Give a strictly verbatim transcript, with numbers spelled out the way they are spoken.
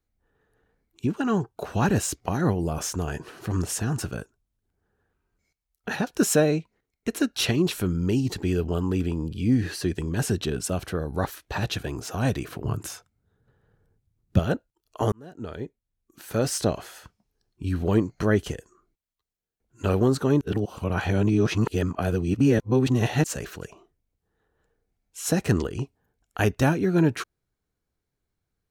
You went on quite a spiral last night, from the sounds of it. I have to say, it's a change for me to be the one leaving you soothing messages after a rough patch of anxiety for once. But, on that note, first off, you won't break it. No one's going to what I heard on your shinkem either we be able to head safely. Secondly, I doubt you're going to